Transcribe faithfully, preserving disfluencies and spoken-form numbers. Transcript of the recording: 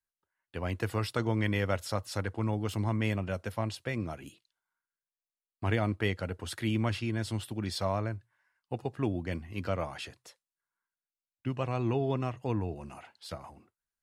Det var inte första gången Evert satsade på något som han menade att det fanns pengar i. Marianne pekade på skrivmaskinen som stod i salen och på plogen i garaget. Du bara lånar och lånar, sa hon.